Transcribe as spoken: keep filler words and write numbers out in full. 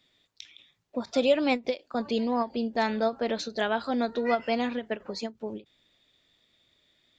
Posteriormente continuó pintando, pero su trabajo no tuvo apenas repercusión pública.